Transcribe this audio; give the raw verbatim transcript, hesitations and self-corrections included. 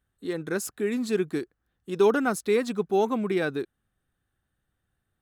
என் dress கிழிஞ்சிருக்கு, இதோட நான் ஸ்டேஜுக்கு போக முடியாது.